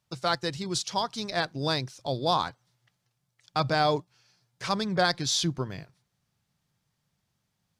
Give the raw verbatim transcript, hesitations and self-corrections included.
the fact that he was talking at length a lot about coming back as Superman.